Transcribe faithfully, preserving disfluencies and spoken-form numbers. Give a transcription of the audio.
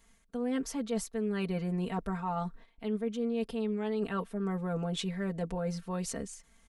The lamps had just been lighted in the upper hall, and Virginia came running out from her room when she heard the boys' voices.